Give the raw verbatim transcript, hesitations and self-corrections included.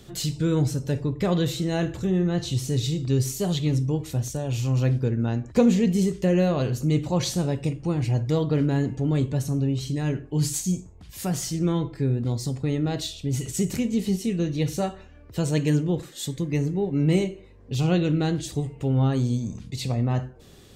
Un petit peu, on s'attaque au quart de finale. Premier match, il s'agit de Serge Gainsbourg face à Jean-Jacques Goldman. Comme je le disais tout à l'heure, mes proches savent à quel point j'adore Goldman. Pour moi, il passe en demi-finale aussi facilement que dans son premier match. Mais c'est très difficile de dire ça face à Gainsbourg, surtout Gainsbourg. Mais Jean-Jacques Goldman, je trouve pour moi, il, je sais pas, il m'a